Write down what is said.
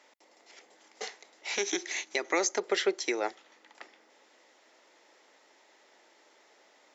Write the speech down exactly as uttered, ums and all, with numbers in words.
я просто пошутила